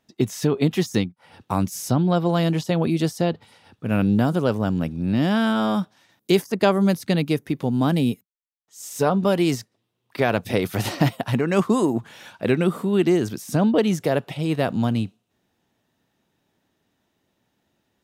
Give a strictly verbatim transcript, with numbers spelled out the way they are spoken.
it's so interesting. On some level, I understand what you just said. But on another level, I'm like, no, if the government's going to give people money, somebody's got to pay for that. I don't know who. I don't know who it is, but somebody's got to pay that money.